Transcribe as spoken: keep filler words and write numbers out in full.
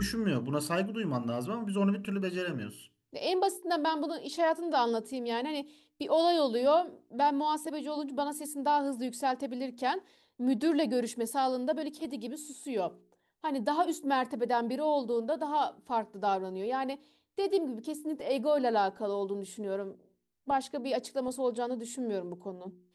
düşünmüyor. Buna saygı duyman lazım ama biz onu bir türlü beceremiyoruz. En basitinden ben bunu iş hayatını da anlatayım yani. Hani bir olay oluyor. Ben muhasebeci olunca bana sesini daha hızlı yükseltebilirken müdürle görüşmesi halinde böyle kedi gibi susuyor. Hani daha üst mertebeden biri olduğunda daha farklı davranıyor. Yani dediğim gibi kesinlikle ego ile alakalı olduğunu düşünüyorum. Başka bir açıklaması olacağını düşünmüyorum bu konunun.